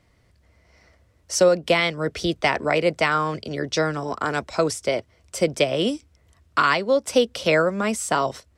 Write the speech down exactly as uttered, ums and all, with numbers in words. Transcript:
So again, repeat that. Write it down in your journal on a Post-it. Today, I will take care of myself